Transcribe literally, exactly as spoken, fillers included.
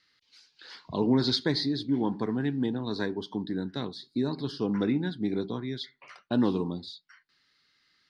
Algunes espècies viuen permanentment a les aigües continentals i d'altres són marines migratòries anàdromes.